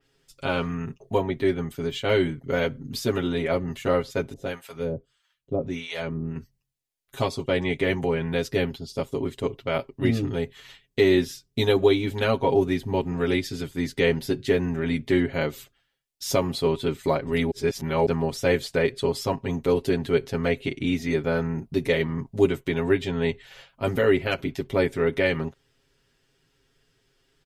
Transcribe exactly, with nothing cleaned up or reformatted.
um, when we do them for the show. Uh, similarly, I'm sure I've said the same for the like the um, Castlevania Game Boy and N E S games and stuff that we've talked about recently. Mm. Is, you know, where you've now got all these modern releases of these games that generally do have some sort of like re-system or save states or something built into it to make it easier than the game would have been originally. I'm very happy to play through a game and